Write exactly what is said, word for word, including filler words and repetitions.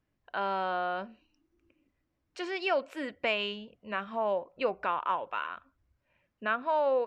呃，就是又自卑，然后又高傲吧。然后